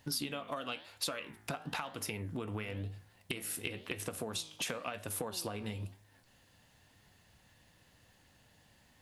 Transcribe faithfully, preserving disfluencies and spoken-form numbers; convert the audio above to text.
you know, or like, sorry, Pal- Palpatine would win if it if the Force cho- uh, if the Force lightning